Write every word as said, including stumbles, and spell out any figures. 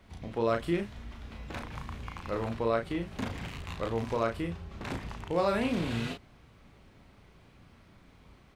Vamos pular aqui. Agora vamos pular aqui. Agora vamos pular aqui. Pô, ela nem...